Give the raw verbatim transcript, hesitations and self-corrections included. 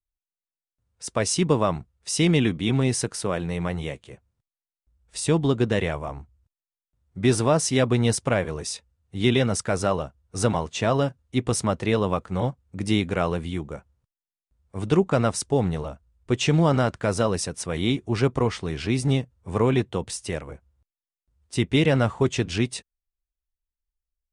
Спасибо вам, всеми любимые сексуальные маньяки. Все благодаря вам. Без вас я бы не справилась, Елена сказала, замолчала и посмотрела в окно, где играла вьюга. Вдруг она вспомнила, почему она отказалась от своей уже прошлой жизни в роли топ-стервы. Теперь она хочет жить